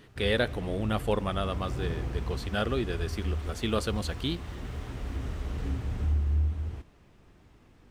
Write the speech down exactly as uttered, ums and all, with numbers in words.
que era como una forma nada más de, de cocinarlo y de decirlo, pues así lo hacemos aquí.